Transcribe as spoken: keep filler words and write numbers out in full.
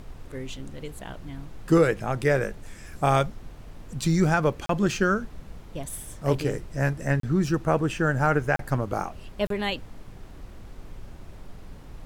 version that is out now. Good, I'll get it. Uh, do you have a publisher? Yes. Okay, I do. and and who's your publisher, and how did that come about? Evernight